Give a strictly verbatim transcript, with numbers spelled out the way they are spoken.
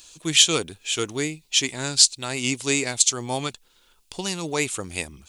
"We should, should we?" she asked naively after a moment, pulling away from him